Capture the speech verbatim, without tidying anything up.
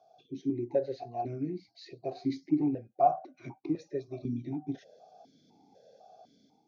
Les possibilitats assenyalades, si persistira l'empat, aquest es dirimirà per suposat.